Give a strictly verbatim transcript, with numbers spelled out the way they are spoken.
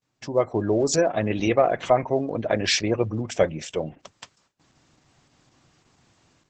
Tuberkulose, eine Lebererkrankung und eine schwere Blutvergiftung.